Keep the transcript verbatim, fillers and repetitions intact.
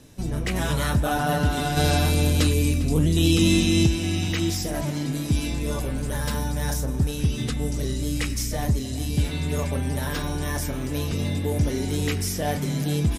Nabalik muli sa dilim, ayoko na nga sa may bumalik sa dilim, ayoko na nga sa may bumalik sa dilim.